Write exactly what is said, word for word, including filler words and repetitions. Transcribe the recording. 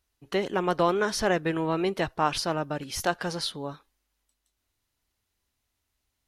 La Madonna sarebbe nuovamente apparsa alla barista a casa sua.